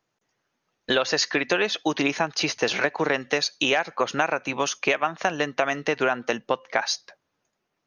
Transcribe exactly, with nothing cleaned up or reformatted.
Los escritores utilizan chistes recurrentes y arcos narrativos que avanzan lentamente durante el podcast.